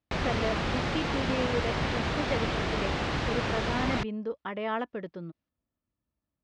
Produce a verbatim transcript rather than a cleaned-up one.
വിക്കിപീഡിയയുടെ ഹ്രസ്വചരിത്രത്തിലെ ഒരു പ്രധാന ബിന്ദു അടയാളപ്പെടുത്തുന്നു.